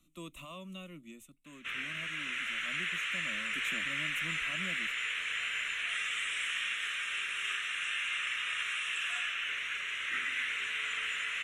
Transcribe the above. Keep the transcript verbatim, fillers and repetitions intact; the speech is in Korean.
또 다음 날을 위해서 또 좋은 하루 이제 만들고 싶잖아요. 그쵸. 그러면 좋은 밤이어야 되죠.